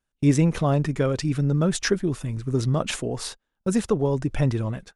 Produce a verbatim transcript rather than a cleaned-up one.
He is inclined to go at even the most trivial things with as much force as if the world depended on it.